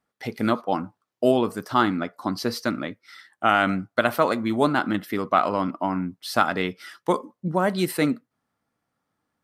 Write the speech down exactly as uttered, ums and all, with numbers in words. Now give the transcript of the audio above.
picking up on all of the time, like consistently. Um, but I felt like we won that midfield battle on, on Saturday. But why do you think